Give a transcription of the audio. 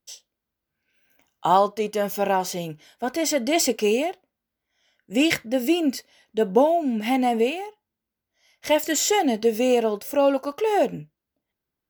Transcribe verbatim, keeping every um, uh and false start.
Altijd een verrassing. Wat is het deze keer? Wiegt de wind de boom hen en weer? Geeft de zonne de wereld vrolijke kleuren?